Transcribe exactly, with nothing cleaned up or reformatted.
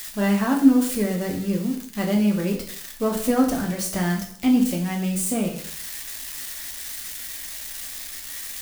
But I have no fear that you, at any rate, will fail to understand anything I may say.